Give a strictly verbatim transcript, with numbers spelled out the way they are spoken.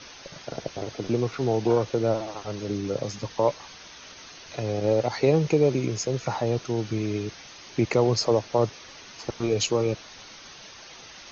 أكلمك في موضوع كده عن الأصدقاء. آه، أحيانا كده الإنسان في حياته بي- بيكون صداقات سوية شوية،